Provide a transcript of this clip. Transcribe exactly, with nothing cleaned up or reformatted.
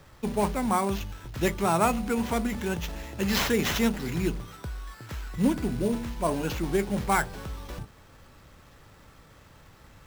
O porta-malas declarado pelo fabricante é de seiscentos litros. Muito bom para um S U V compacto.